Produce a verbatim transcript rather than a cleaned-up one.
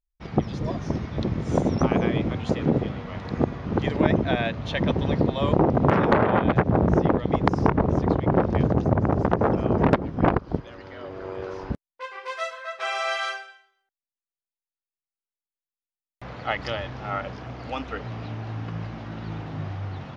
We just lost. I, I understand the feeling, right? Either way, uh, check out the link below. Uh, Zebra meets six week boot camp. Oh, there we go. All right, go ahead. All right, one three.